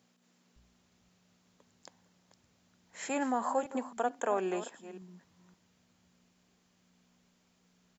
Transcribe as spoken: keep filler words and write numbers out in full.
фильм охотник про троллей